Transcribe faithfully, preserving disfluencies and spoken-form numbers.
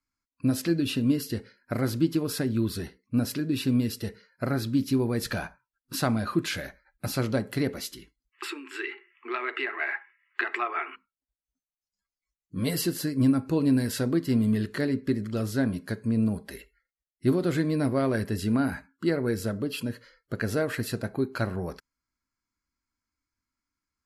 На следующем месте разбить его союзы, на следующем месте разбить его войска. Самое худшее – осаждать крепости. Сунь-цзы, глава первая. Котлован. Месяцы, не наполненные событиями, мелькали перед глазами, как минуты. И вот уже миновала эта зима, первая из обычных, показавшаяся такой короткой.